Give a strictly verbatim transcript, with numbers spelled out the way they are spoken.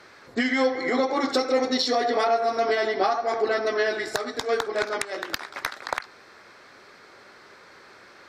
ती युगपुरुष छत्रपती शिवाजी महाराजांना मिळाली, महात्मा फुल्यांना मिळाली, सावित्रीबाई फुल्यांना मिळाली.